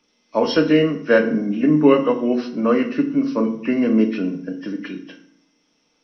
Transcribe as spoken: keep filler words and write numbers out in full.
Außerdem werden im Limburger Hof neue Typen von Düngemitteln entwickelt.